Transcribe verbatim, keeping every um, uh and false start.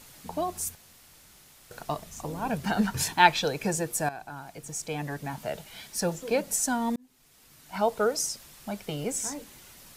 quilts. A, a lot of them, actually, because it's a uh, it's a standard method. So Absolutely. Get some helpers like these. Right.